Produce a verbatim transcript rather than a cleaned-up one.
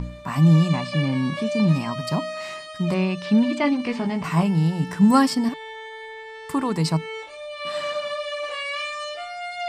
많이 나시는 시즌이네요. 그죠? 근데 김 기자님께서는 다행히 근무하시는 프로 되셨